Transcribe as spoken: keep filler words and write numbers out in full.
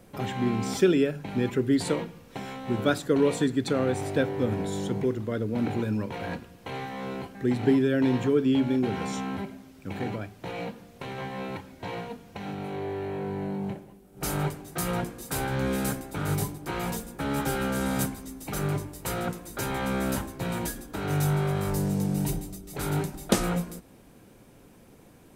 I shall be in Cilia, near Treviso, with Vasco Rossi's guitarist Steph Burns, supported by the wonderful N-Rock Band. Please be there and enjoy the evening with us. Okay, bye.